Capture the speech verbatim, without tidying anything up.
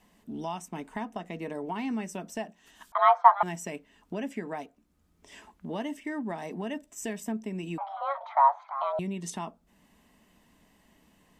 lost my crap like I did, or why am I so upset? And I sat and I say, what if you're right? What if you're right? What if there's something that you can't trust and you need to stop